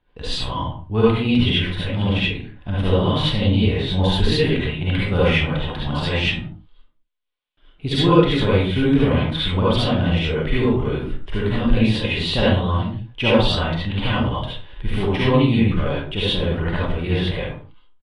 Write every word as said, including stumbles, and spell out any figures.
They're smart, working in digital technology, and for the last ten years, more specifically in conversion rate optimization. He's worked his way through the ranks from website manager at PureGroove through companies such as Stellarline, JobSite and Camelot before joining Unipro just over a couple of years ago.